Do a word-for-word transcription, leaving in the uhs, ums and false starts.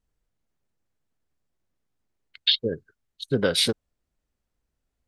是是的，是。